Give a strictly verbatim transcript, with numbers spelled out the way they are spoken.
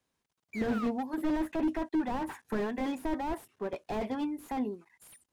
Los dibujos de las caricaturas fueron realizadas por Edwin Salinas.